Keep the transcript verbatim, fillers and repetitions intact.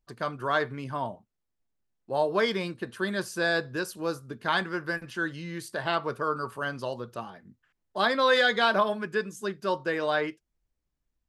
to come drive me home. While waiting, Katrina said this was the kind of adventure you used to have with her and her friends all the time. Finally, I got home and didn't sleep till daylight.